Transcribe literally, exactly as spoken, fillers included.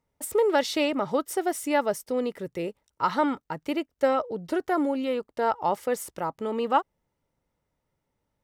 अस्मिन् वर्षे महोत्सवस्य वस्तूनि कृते अहम् अतिरिक्त उद्धृतमूल्ययुक्त आऴर्स् प्राप्नोमि वा?